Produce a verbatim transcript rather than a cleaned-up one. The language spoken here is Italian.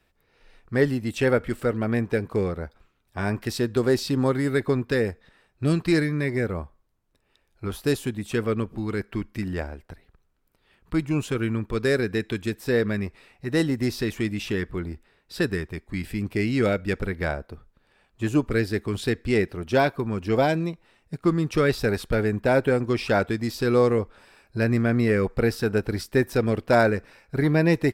Ma egli diceva più fermamente ancora: «Anche se dovessi morire con te, non ti rinnegherò». Lo stesso dicevano pure tutti gli altri. Poi giunsero in un podere detto Getsemani, ed egli disse ai suoi discepoli: «Sedete qui finché io abbia pregato». Gesù prese con sé Pietro, Giacomo, Giovanni e cominciò a essere spaventato e angosciato e disse loro: «L'anima mia è oppressa da tristezza mortale, rimanete